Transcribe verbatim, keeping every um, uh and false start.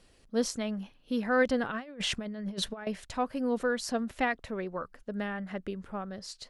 Listening, he heard an Irishman and his wife talking over some factory work the man had been promised.